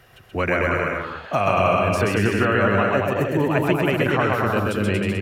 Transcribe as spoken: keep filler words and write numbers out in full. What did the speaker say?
whatever. Um, and so you're very, I, I think make it hard for them to make